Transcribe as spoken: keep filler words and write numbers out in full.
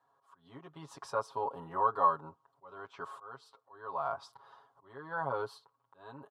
For you to be successful in your garden, whether it's your first or your last, we are your hosts, Ben